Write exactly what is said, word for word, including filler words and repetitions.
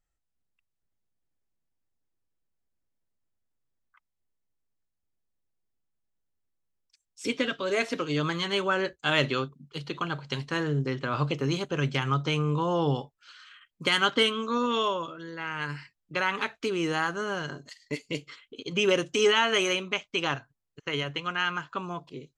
Sí, te lo podría decir porque yo mañana igual, a ver, yo estoy con la cuestión esta del, del trabajo que te dije, pero ya no tengo, ya no tengo la gran actividad divertida de ir a investigar. O sea, ya tengo nada más como que